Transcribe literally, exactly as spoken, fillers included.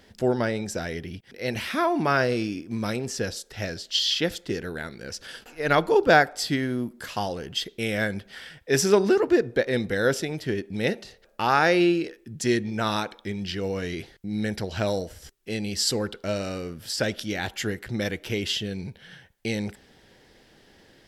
for my anxiety and how my mindset has shifted around this. And I'll go back to college, and this is a little bit embarrassing to admit. I did not enjoy mental health, any sort of psychiatric medication in